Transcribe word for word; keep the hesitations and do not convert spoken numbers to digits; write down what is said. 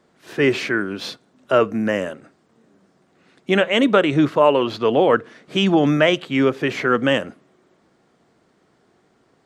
fishers of men. You know, anybody who follows the Lord, He will make you a fisher of men.